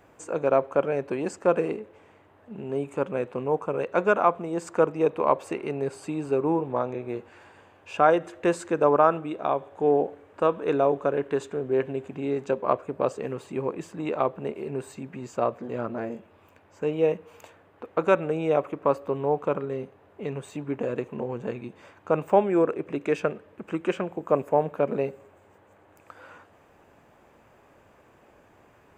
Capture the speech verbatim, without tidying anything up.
अगर आप कर रहे हैं तो यस करें, नहीं कर रहे तो नो कर रहे। अगर आपने यस कर दिया तो आपसे एन एस सी ज़रूर मांगेंगे। शायद टेस्ट के दौरान भी आपको तब अलाउ करे टेस्ट में बैठने के लिए जब आपके पास एन ओ सी हो, इसलिए आपने एन ओ सी भी साथ ले आना है। सही है। तो अगर नहीं है आपके पास तो नो कर लें, एन ओ सी भी डायरेक्ट नो हो जाएगी। कंफर्म योर एप्लीकेशन, एप्लीकेशन को कंफर्म कर लें।